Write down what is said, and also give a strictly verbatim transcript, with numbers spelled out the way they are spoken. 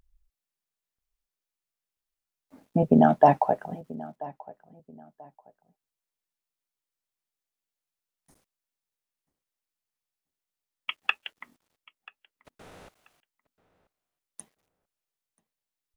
Maybe not that quickly. Maybe not that quickly. Maybe not that quickly.